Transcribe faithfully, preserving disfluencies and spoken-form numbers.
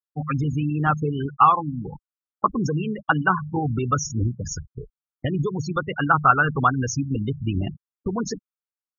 मुअजिज़ीना fill अर्द, और तुम जमीन में अल्लाह को बेबस नहीं कर सकते। यानी जो मुसीबतें अल्लाह ताला ने तुम्हारे नसीब में लिख दी हैं तुम उनसे